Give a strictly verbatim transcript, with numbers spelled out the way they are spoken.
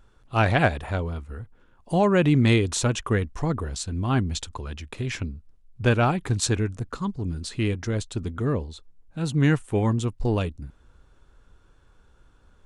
I had, however, already made such great progress in my mystical education that I considered the compliments he addressed to the girls as mere forms of politeness.